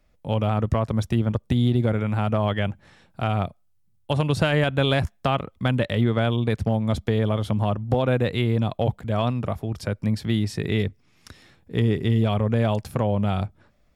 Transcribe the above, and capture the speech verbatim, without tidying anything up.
och det här du pratade med Steven då tidigare den här dagen. Uh, och som du säger, det lättar, men det är ju väldigt många spelare som har både det ena och det andra fortsättningsvis i, i, i år, och det är allt från uh,